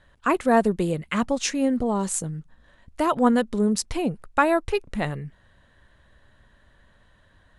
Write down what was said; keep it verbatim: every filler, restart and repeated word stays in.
I'd rather be an apple tree in blossom, that one that blooms pink by our pig pen.